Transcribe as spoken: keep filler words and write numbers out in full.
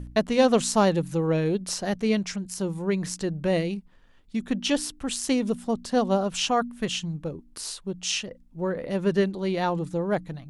At the other side of the roads, at the entrance of Ringstead Bay, you could just perceive the flotilla of shark fishing boats, which were evidently out of the reckoning.